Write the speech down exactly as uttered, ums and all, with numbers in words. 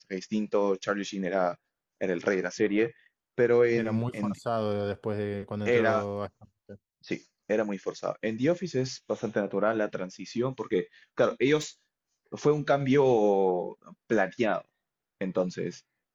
distinto, Charlie Sheen era, era el rey de la serie, pero en, Era muy en- forzado después de cuando era, entró a... sí, era muy forzado. En The Office es bastante natural la transición, porque, claro, ellos fue un cambio planeado. Entonces,